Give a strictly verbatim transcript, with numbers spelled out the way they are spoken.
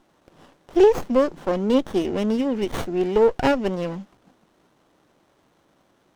Please look for Nikki when you reach Willow Avenue.